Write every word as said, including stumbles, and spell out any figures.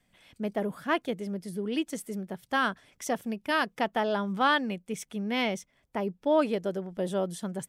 με τα ρουχάκια της, με τις δουλίτσες της, με τα αυτά, ξαφνικά καταλαμβάνει τις σκηνές, τα υπόγεια τότε που πεζόντουσαν τα